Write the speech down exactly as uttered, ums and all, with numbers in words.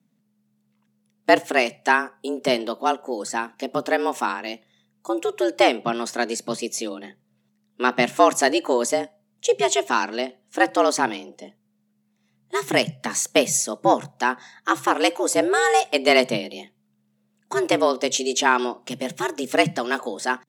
Per fretta intendo qualcosa che potremmo fare con tutto il tempo a nostra disposizione, ma per forza di cose ci piace farle frettolosamente. La fretta spesso porta a far le cose male e deleterie. Quante volte ci diciamo che per far di fretta una cosa